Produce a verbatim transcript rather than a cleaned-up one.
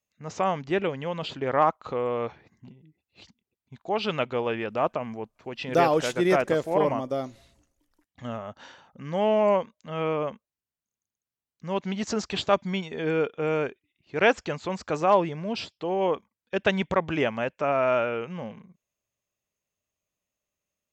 на самом деле у него нашли рак э, не кожи на голове, да, там вот очень да, редкая очень какая-то редкая форма. форма да. э, но, э, но вот медицинский штаб э, э, Редскинс, он сказал ему, что это не проблема, это, ну,